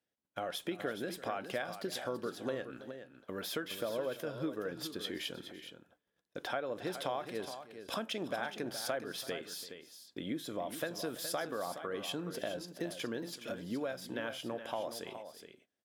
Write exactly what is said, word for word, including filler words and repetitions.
Our speaker Our in this speaker podcast, this podcast is Herbert, is Herbert Lynn, Lynn, a research, a research fellow at the Hoover, at the Institution. Hoover Institution. The title of his talk is Punching Back in Cyberspace, the use of offensive cyber operations as instruments of U S national policy.